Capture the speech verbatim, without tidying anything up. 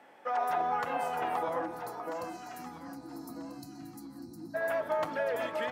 Ever make it.